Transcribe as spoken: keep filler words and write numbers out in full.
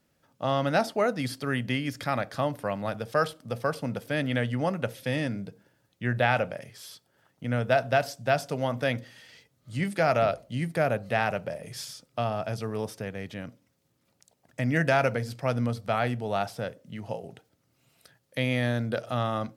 Um, and that's where these three Ds kind of come from. Like the first, the first one, defend. You know, you want to defend your database. You know, that that's that's the one thing. You've got a you've got a database uh, as a real estate agent, and your database is probably the most valuable asset you hold. And um,